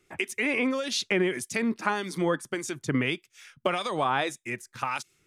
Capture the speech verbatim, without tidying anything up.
It's in English, and it was ten times more expensive to make, but otherwise, it's cost